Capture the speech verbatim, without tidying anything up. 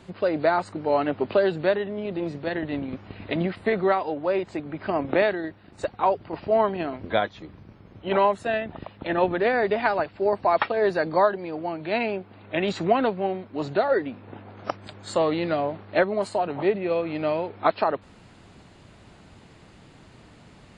You play basketball, and if a player's better than you, then he's better than you. And you figure out a way to become better to outperform him. Got you. You know what I'm saying? And over there, they had like four or five players that guarded me in one game, and each one of them was dirty. So, you know, everyone saw the video, you know. I try to